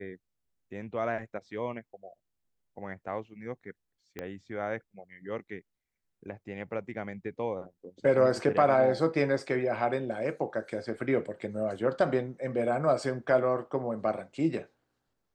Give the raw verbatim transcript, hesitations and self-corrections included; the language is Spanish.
que tienen todas las estaciones, como, como en Estados Unidos, que si hay ciudades como New York que las tiene prácticamente todas. Entonces, Pero es que sería para como, eso tienes que viajar en la época que hace frío, porque en Nueva York también en verano hace un calor como en Barranquilla.